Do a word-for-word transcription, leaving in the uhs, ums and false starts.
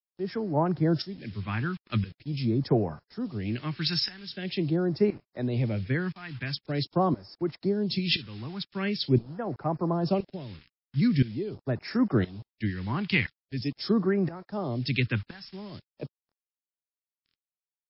Official lawn care treatment provider of the P G A Tour. TruGreen offers a satisfaction guarantee, and they have a verified best price promise, which guarantees you the lowest price with no compromise on quality. You do you. Let TruGreen do your lawn care. Visit True Green dot com to get the best lawn at